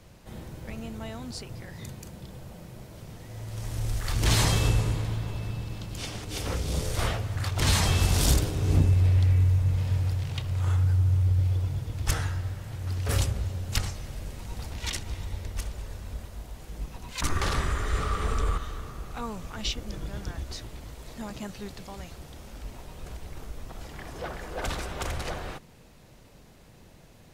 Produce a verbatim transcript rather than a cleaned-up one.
bring in my own Seeker. Oh, I shouldn't have done that. No, I can't loot the volley.